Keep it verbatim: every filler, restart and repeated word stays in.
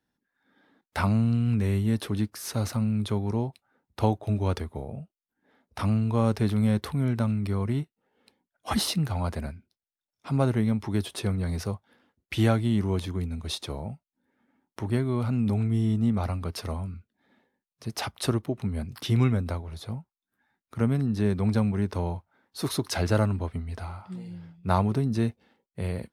당 내의 조직사상적으로 더 공고화되고 당과 대중의 통일 단결이 훨씬 강화되는, 한마디로 얘기하면 북의 주체 역량에서 비약이 이루어지고 있는 것이죠. 북의 그 한 농민이 말한 것처럼 이제 잡초를 뽑으면 김을 맨다고 그러죠. 그러면 이제 농작물이 더 쑥쑥 잘 자라는 법입니다. 네. 나무도 이제 에,